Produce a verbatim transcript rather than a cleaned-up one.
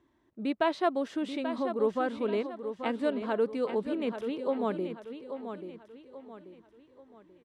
বিপাশা বসু সিংহ গ্রোভার হলেন একজন ভারতীয় অভিনেত্রী ও মডেল।